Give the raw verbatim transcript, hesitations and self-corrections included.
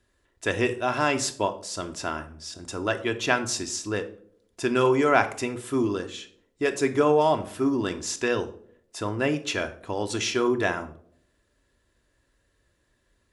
To hit the high spots sometimes and to let your chances slip. To know you're acting foolish, yet to go on fooling still, till nature calls a showdown.